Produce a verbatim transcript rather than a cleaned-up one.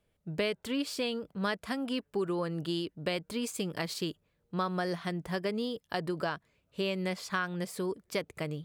ꯕꯦꯇ꯭ꯔꯤꯁꯤꯡ ꯃꯊꯪꯒꯤ ꯄꯨꯔꯣꯟꯒꯤ ꯕꯦꯇ꯭ꯔꯤꯁꯤꯡ ꯑꯁꯤ ꯃꯃꯜ ꯍꯟꯊꯒꯅꯤ ꯑꯗꯨꯒ ꯍꯦꯟꯅ ꯁꯥꯡꯅꯁꯨ ꯆꯠꯀꯅꯤ꯫